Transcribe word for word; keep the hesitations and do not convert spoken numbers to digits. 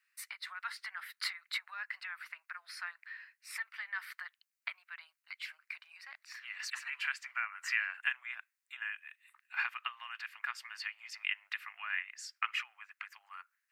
It's robust enough to, to work and do everything, but also simple enough that anybody literally could use it. Yes, it's an interesting balance, yeah. And we, you know, have a lot of different customers who are using it in different ways. I'm sure with with all the